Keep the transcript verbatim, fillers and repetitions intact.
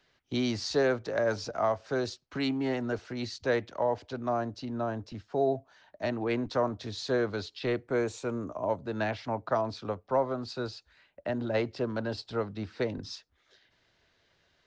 He served as our first premier in the Free State after nineteen ninety-four and went on to serve as chairperson of the National Council of Provinces and later Minister of Defense.